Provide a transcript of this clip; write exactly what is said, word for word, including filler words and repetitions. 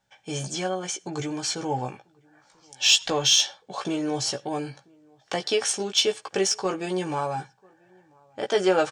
и сделалось угрюмо суровым. «Что ж», — ухмыльнулся он, — «таких случаев к прискорбию немало. Это дело